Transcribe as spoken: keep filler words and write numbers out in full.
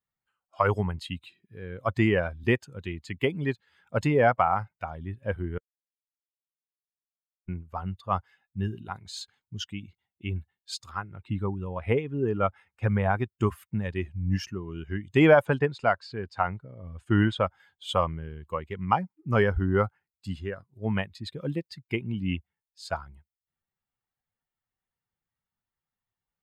højromantik. Øh, og det er let, og det er tilgængeligt, og det er bare dejligt at høre. Den vandrer ned langs måske en strand og kigger ud over havet, eller kan mærke duften af det nyslåede hø. Det er i hvert fald den slags øh, tanker og følelser, som øh, går igennem mig, når jeg hører de her romantiske og let tilgængelige sange.